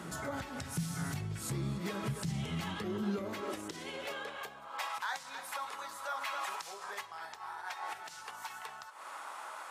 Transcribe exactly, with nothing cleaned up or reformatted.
Savior, oh Lord, I need some wisdom to open my eyes.